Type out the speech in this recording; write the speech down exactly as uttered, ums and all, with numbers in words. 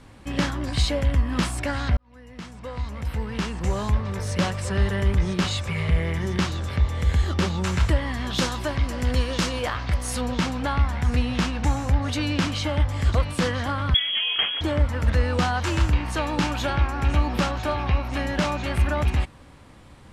Ja się o skały, bo twój głos jak syreni śpiew uderza we mnie jak tsunami, budzi się ocean. Gdy ławicą żalu gwałtowny robię zwrot.